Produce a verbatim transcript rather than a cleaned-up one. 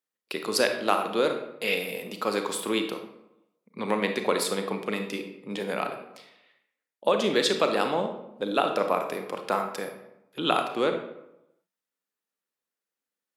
che cos'è l'hardware e di cosa è costruito, normalmente quali sono i componenti in generale. Oggi invece parliamo dell'altra parte importante dell'hardware,